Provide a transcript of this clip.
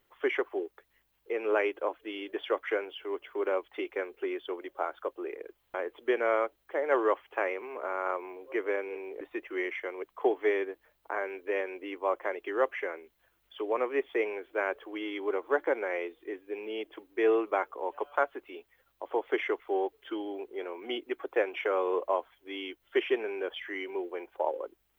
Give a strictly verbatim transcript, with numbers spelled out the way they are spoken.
fisherfolk in light of the disruptions which would have taken place over the past couple of years. Uh, it's been a kind of rough time um, given the situation with COVID and then the volcanic eruption. So one of the things that we would have recognized is the need to build back our capacity of our fisherfolk to, you know, meet the potential of the fishing industry moving forward.